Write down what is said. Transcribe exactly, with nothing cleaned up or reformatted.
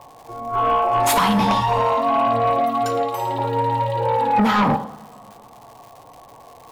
Finally. Now,